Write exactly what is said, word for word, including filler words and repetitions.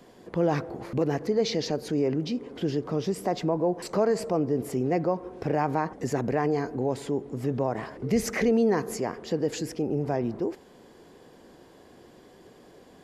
Polaków, bo na tyle się szacuje ludzi, którzy korzystać mogą z korespondencyjnego prawa zabrania głosu w wyborach. Dyskryminacja przede wszystkim inwalidów.